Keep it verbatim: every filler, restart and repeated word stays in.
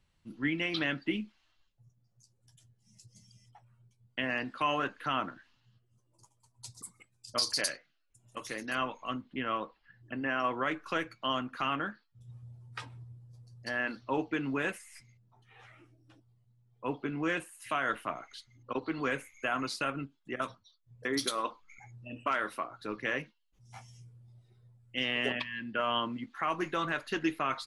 rename empty, and call it Connor. Okay. Okay, now, on, you know, and now right-click on Connor and open with, open with Firefox. Open with, down to seven, yep, there you go, and Firefox, okay? And um, you probably don't have TiddlyFox